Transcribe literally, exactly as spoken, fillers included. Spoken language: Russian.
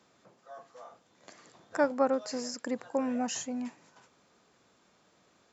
как бороться с грибком в машине